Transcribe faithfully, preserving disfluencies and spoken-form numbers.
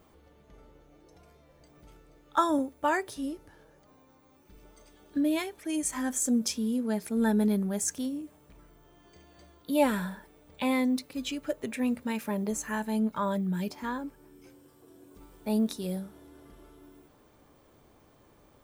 Oh, barkeep. May I please have some tea with lemon and whiskey? Yeah, and could you put the drink my friend is having on my tab? Thank you.